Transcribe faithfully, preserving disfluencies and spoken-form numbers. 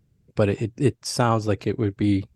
but it, it sounds like it would be